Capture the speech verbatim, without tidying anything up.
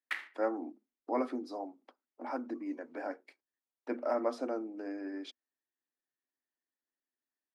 فاهم؟ ولا في نظام ولا حد بينبهك. تبقى مثلا